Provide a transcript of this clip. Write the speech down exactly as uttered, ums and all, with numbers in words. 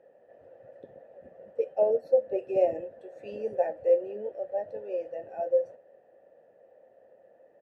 They also began to feel that they knew a better way than others.